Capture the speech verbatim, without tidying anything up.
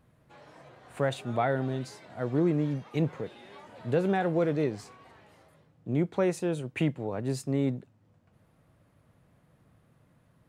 fresh environments. I really need input. It doesn't matter what it is. New places or people, I just need